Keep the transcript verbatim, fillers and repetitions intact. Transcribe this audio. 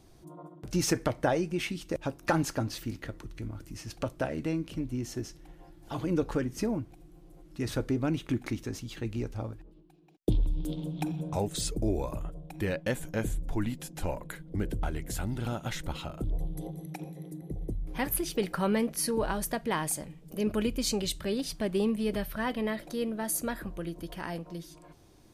Diese Parteigeschichte hat ganz, ganz viel kaputt gemacht. Dieses Parteidenken, dieses, auch in der Koalition. Die S V P war nicht glücklich, dass ich regiert habe. Aufs Ohr, der F F Polit-Talk mit Alexandra Aschbacher. Herzlich willkommen zu Aus der Blase, dem politischen Gespräch, bei dem wir der Frage nachgehen, was machen Politiker eigentlich?